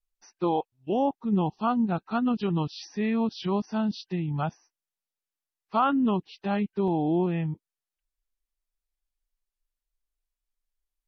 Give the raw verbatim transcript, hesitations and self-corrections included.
と、多くのファンが彼女の姿勢を称賛しています。ファンの期待と応援。